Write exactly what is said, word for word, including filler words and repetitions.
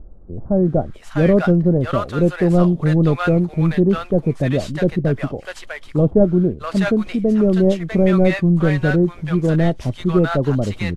사흘간 여러 전선에서 오랫동안 공훈했던 공세를 시작했다며 이같이 밝히고 러시아군이 삼천칠백 명의 우크라이나 군 병사를 죽이거나 다치게 했다고 말했습니다.